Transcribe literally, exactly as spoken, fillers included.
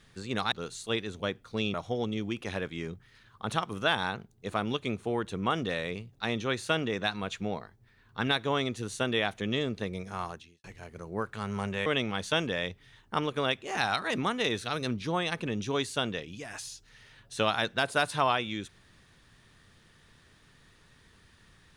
You know, the slate is wiped clean, a whole new week ahead of you. On top of that, if I'm looking forward to Monday, I enjoy Sunday that much more. I'm not going into the Sunday afternoon thinking, oh, geez, I got to go to work on Monday. Ruining my Sunday. I'm looking like, yeah, all right, Mondays, I'm enjoying, I can enjoy Sunday. Yes. So I, that's that's how I use